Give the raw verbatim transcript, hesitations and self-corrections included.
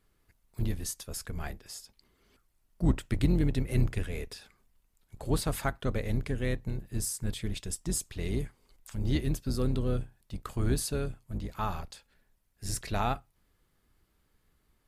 Und ihr wisst, was gemeint ist. Gut, beginnen wir mit dem Endgerät. Ein großer Faktor bei Endgeräten ist natürlich das Display und hier insbesondere die Größe und die Art. Es ist klar,